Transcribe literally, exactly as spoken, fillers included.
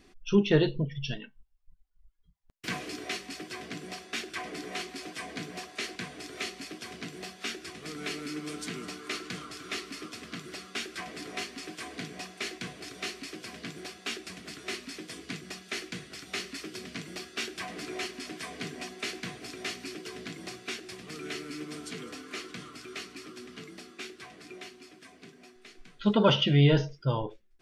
Czucie rytmu ćwiczenia. Co to właściwie jest to